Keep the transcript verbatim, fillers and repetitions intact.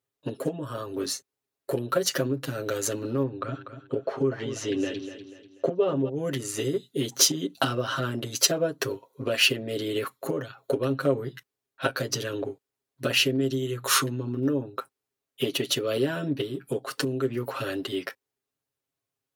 nk'omuhanguzi, kwonka kikamutangaza munonga okuhurira eiziina rye. Ku bamuburize eki abahandiiki abato bashemereire kukora kuba nkawe, akagira ngu bashemereire kushoma munonga, ekyo kibayambe okutunga eby'okuhandiika.